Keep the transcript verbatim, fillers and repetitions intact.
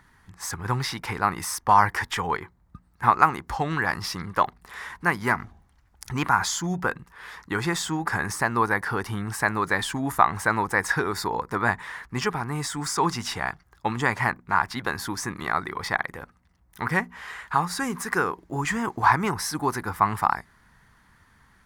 什么东西可以让你 spark joy， 好，让你怦然心动？那一样，你把书本，有些书可能散落在客厅，散落在书房，散落在厕所，对不对？你就把那些书收集起来，我们就来看哪几本书是你要留下来的。OK， 好，所以这个我觉得我还没有试过这个方法。